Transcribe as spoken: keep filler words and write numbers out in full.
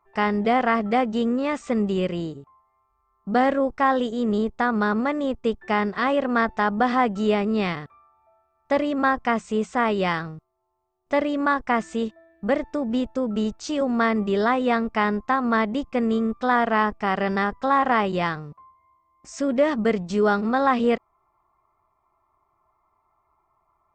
mengeluarkan darah dagingnya sendiri. Baru kali ini Tama menitikkan air mata bahagianya. Terima kasih sayang. Terima kasih. Bertubi-tubi ciuman dilayangkan Tama di kening Clara karena Clara yang sudah berjuang melahirkan